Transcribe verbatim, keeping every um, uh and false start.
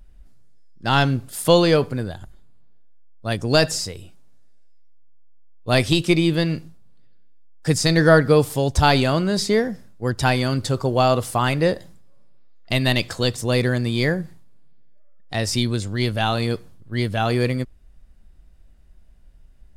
I'm fully open to that. Like, let's see. Like, he could even... Could Syndergaard go full Taillon this year? Where Taillon took a while to find it, and then it clicked later in the year as he was reevalu- reevaluating it.